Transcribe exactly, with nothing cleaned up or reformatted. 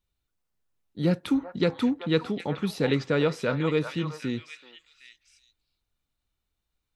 Il y a tout, il y a tout, il y a tout. En plus, c'est à l'extérieur, c'est à Murrayfield, c'est